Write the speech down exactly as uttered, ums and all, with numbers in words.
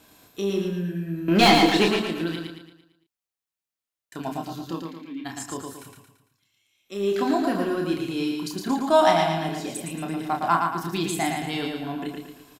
E niente, praticamente ve lo dico. Insomma, ho fatto tutto nascosto. E comunque volevo dire che questo trucco è una richiesta che mi avete fatto. Ah, questo qui è sempre un ombre